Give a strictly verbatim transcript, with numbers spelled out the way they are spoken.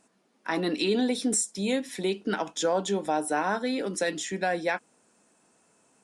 Einen ähnlichen Stil pflegten auch Giorgio Vasari und sein Schüler Jacopo